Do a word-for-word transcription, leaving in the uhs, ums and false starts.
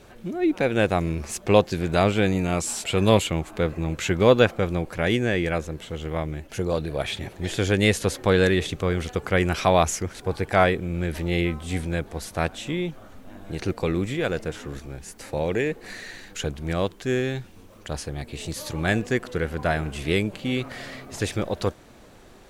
No i pewne tam sploty wydarzeń nas przenoszą w pewną przygodę, w pewną krainę i razem przeżywamy przygody właśnie. Myślę, że nie jest to spoiler, jeśli powiem, że to kraina hałasu. Spotykamy w niej dziwne postaci, nie tylko ludzi, ale też różne stwory, przedmioty, czasem jakieś instrumenty, które wydają dźwięki. Jesteśmy otoczeni